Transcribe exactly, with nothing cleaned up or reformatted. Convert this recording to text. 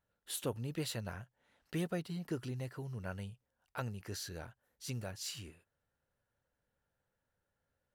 स्ट'कनि बेसेना बेबायदि गोग्लैनायखौ नुनानै आंनि गोसोआ जिंगा सियो।